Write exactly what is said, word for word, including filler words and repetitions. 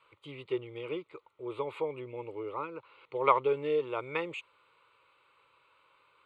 activité numérique aux enfants du monde rural pour leur donner la même